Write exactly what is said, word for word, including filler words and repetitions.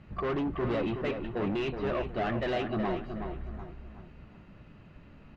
according to their effect or nature of the underlying amount.